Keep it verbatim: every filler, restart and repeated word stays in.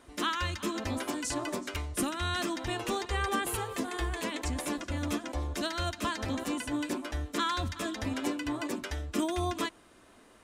Ai, cu tot în șoc, s-a rupt pe puteaua să face săteaua, că pantofii-ți noi au tâlpile moi. Nu mai